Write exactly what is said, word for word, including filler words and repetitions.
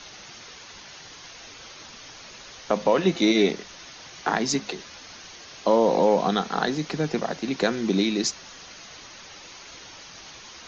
طب بقول لك ايه، عايزك. اه اه انا عايزك كده تبعتي لي كام بلاي ليست